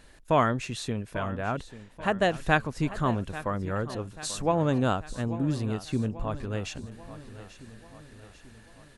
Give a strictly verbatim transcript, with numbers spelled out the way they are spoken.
Farm, she soon found out, had that faculty common to farmyards of swallowing up and losing its human population.